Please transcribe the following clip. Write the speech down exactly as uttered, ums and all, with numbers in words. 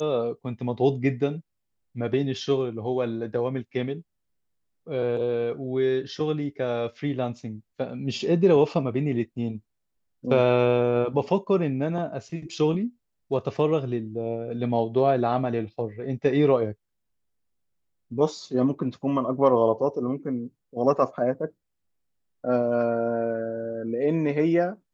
كنت مضغوط جدا ما بين الشغل اللي هو الدوام الكامل آه، وشغلي كفريلانسنج، فمش قادر اوفق ما بين الاتنين. مم. فبفكر ان انا اسيب شغلي واتفرغ لل- لموضوع العمل الحر. انت ايه رأيك؟ بص، هي ممكن تكون من اكبر الغلطات اللي ممكن تغلطها في حياتك. آه لان هي